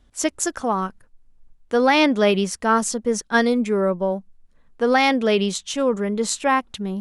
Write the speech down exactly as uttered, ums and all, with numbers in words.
Six o'clock. The landlady's gossip is unendurable. The landlady's children distract me.